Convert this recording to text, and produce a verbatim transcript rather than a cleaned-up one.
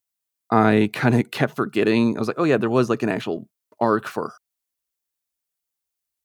I kinda kept forgetting. I was like, "Oh, yeah, there was, like, an actual arc for